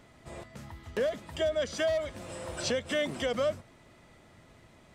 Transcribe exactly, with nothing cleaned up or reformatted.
يكا مشاوي شكن كباب